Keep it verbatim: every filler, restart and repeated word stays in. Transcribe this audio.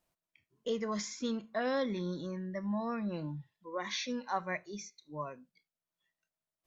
It was seen early in the morning, rushing over eastward.